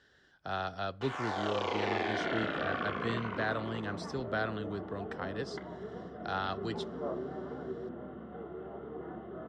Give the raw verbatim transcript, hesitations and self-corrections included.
uh, a book review at the end of this week. I, I've been battling, I'm still battling with bronchitis, uh, which